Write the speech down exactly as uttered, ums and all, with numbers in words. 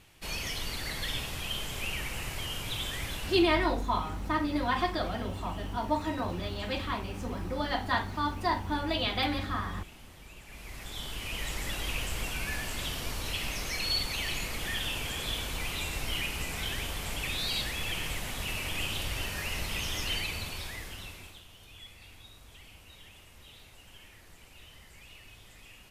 ทีนี้หนูขอทราบนิดนึงว่าถ้าเกิดว่าหนูขอเอาพวกขนมอะไรเงี้ยไปถ่ายในสวนด้วยแบบจัดพร็อพจัดเพิ่มอะไรเงี้ยได้ไหมคะ